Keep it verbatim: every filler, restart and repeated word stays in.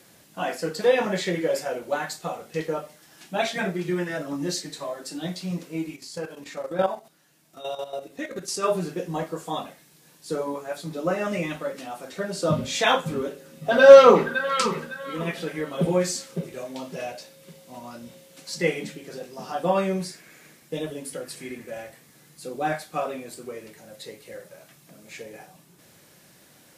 Hi, so today I'm going to show you guys how to wax pot a pickup. I'm actually going to be doing that on this guitar. It's a nineteen eighty-seven Charvel. Uh, the pickup itself is a bit microphonic, so I have some delay on the amp right now. If I turn this up and shout through it, hello! Hello! You can actually hear my voice. We don't want that on stage because at high volumes, then everything starts feeding back. So wax potting is the way to kind of take care of that. I'm going to show you how.